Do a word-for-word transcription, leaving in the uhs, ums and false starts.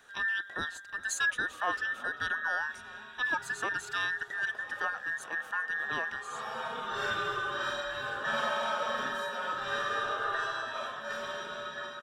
and you post on the Centre of Fighting for a Better World and helps us understand the political developments unfolding around us.